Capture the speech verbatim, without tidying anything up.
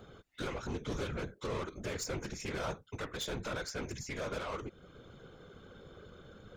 La magnitud del vector de excentricidad representa la excentricidad de la órbita.